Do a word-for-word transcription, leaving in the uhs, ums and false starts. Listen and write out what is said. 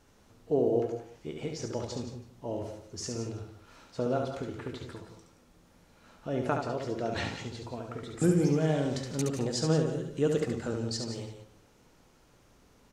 or it hits the bottom of the cylinder. So that's pretty critical. In fact, a lot of the dimensions are quite critical. Moving around and looking at some of the other components on the